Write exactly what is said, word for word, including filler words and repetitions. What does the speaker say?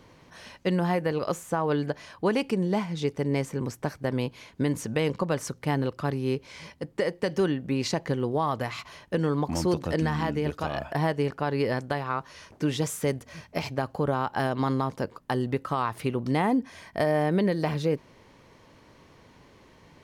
إنه هيدا القصة وال... ولكن لهجة الناس المستخدمة من بين قبل سكان القرية تدل بشكل واضح إنه المقصود أن هذه الق... هذه القرية الضيعة تجسد إحدى قرى مناطق البقاع في لبنان من اللهجات.